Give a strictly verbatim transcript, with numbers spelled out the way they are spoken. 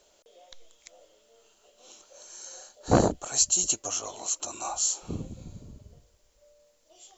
простите пожалуйста нас